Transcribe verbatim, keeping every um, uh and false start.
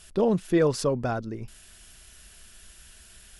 Don't feel so badly.